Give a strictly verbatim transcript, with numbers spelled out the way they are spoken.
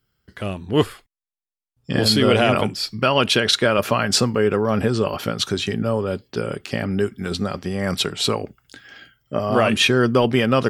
come. Woof. We'll and, see what uh, happens. You know, Belichick's got to find somebody to run his offense because you know that uh, Cam Newton is not the answer. So uh, right. I'm sure there'll be another